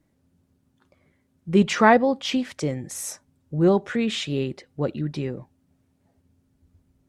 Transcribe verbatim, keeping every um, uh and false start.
The tribal chieftains will appreciate what you do.